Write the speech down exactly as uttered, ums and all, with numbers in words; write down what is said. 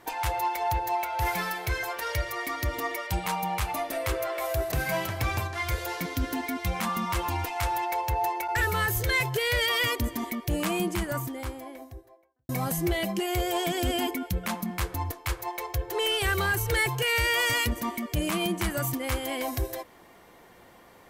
Make it, me I must make it in Jesus' name.